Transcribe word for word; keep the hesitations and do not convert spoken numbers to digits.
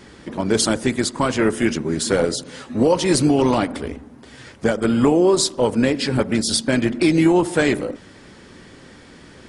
On this, I think, is quite irrefutable. He says, what is more likely, that the laws of nature have been suspended in your favor